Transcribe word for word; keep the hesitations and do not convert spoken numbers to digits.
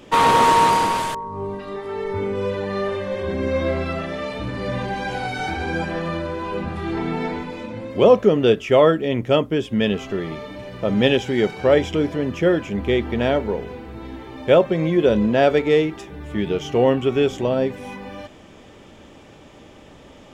Welcome to Chart and Compass Ministry, a ministry of Christ Lutheran Church in Cape Canaveral, helping you to navigate through the storms of this life